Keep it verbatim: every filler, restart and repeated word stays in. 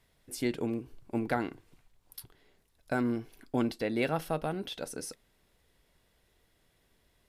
gezielt um, umgangen. Ähm, und der Lehrerverband, das ist